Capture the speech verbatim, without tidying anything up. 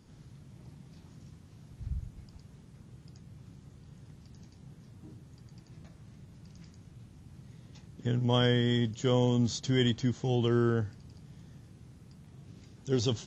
In my Jones two eighty-two folder, there's a